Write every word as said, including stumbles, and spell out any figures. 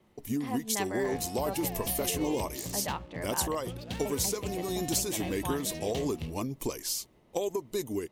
You reach the world's largest professional audience. A doctor. That's right. Over seventy million decision makers all in one place. All the bigwigs